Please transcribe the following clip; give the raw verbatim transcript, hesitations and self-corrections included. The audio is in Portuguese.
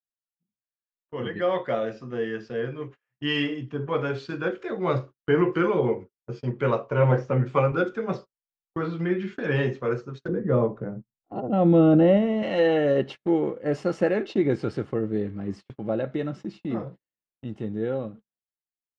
Pô, legal, cara, isso daí, isso aí eu não e e te pô, deve ser deve ter algumas pelo pelo assim, pela trama que você tá me falando, deve ter umas coisas meio diferentes, parece que deve ser legal, cara. Ah, mano, é, é, tipo, essa série é antiga se você for ver, mas, tipo, vale a pena assistir, Ah, entendeu?